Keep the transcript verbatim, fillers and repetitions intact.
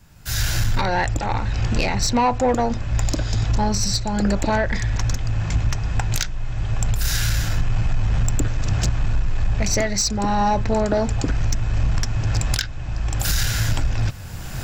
Oh, that, uh, yeah, small portal. All this is falling apart. I said a small portal.